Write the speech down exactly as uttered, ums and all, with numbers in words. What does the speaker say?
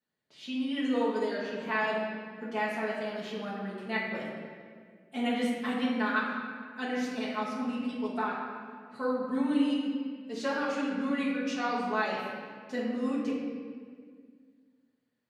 She needed to go over there, she had her dad's side of the family she wanted to reconnect with, and I just I did not understand how so many people thought her ruining, that somehow she was ruining her child's life to move to